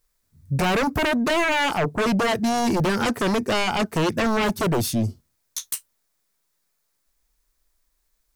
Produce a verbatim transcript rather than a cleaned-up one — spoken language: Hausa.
Garin farar dawa akwai daɗi idan aka niƙa aka yi ɗan wake da shi.